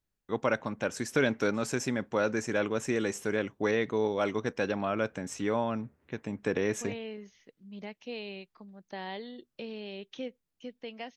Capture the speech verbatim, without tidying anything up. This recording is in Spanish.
juego para contar su historia. Entonces no sé si me puedas decir algo así de la historia del juego, o algo que te ha llamado la atención, que te interese. Pues mira que como tal, eh, que, que tenga